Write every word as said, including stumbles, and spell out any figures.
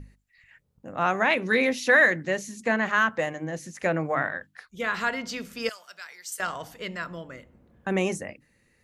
All right, reassured this is going to happen and this is going to work. Yeah. How did you feel about yourself in that moment? Amazing.